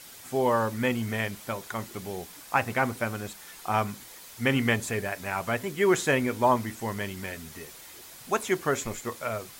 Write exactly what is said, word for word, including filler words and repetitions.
for many men felt comfortable. I think I'm a feminist. Um, many men say that now, but I think you were saying it long before many men did. What's your personal sto- uh,